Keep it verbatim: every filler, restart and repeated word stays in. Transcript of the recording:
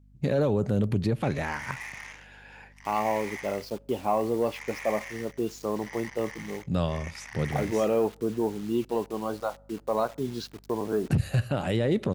Era outra, não podia falhar. House, cara, só que House eu gosto de prestar bastante atenção, não põe tanto não. Nossa, pode mais. Agora eu fui dormir colocando nós da fita lá, quem disse que eu não veio? aí, aí, pronto,